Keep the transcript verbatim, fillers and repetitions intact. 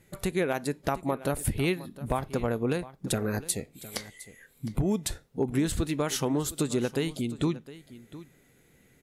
থেকে রাজ্যের তাপমাত্রা ফের বাড়তে পারে বলে জানা যাচ্ছে। বুধ ও বৃহস্পতিবার সমস্ত জেলাতেই কিন্তু